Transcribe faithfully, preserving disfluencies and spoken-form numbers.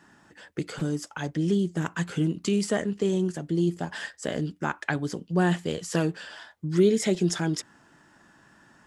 because I believed that I couldn't do certain things. I believed that certain, like, I wasn't worth it. So really taking time to